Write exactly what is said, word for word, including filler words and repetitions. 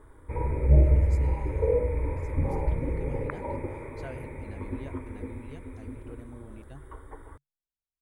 que hace, hace cosas que nunca imaginaste. ¿Sabes? En la Biblia, en la Biblia hay una historia muy bonita